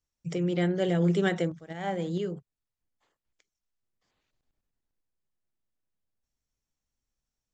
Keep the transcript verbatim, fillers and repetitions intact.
Estoy mirando la última temporada de You.